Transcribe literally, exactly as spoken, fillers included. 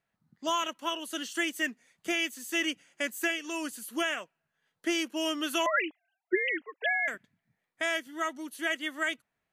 A lot of puddles on the streets in Kansas City and Saint Louis as well. People in Missouri, have your rubber boots ready for rain.